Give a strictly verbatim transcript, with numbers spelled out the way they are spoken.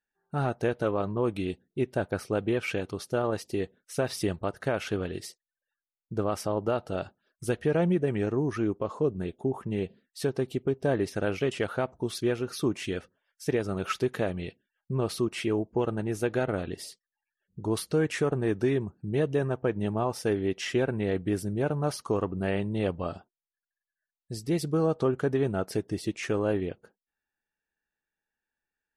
А от этого ноги, и так ослабевшие от усталости, совсем подкашивались. Два солдата за пирамидами ружей у походной кухни все-таки пытались разжечь охапку свежих сучьев, срезанных штыками, но сучья упорно не загорались. Густой черный дым медленно поднимался в вечернее безмерно скорбное небо. Здесь было только двенадцать тысяч человек.